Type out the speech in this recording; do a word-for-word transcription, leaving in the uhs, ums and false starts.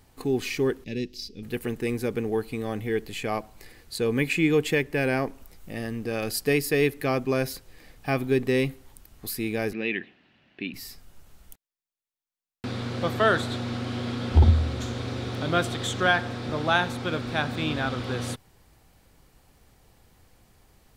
cool short edits of different things I've been working on here at the shop. So make sure you go check that out, and uh, stay safe. God bless. Have a good day. We'll see you guys later. Peace. But first, I must extract the last bit of caffeine out of this.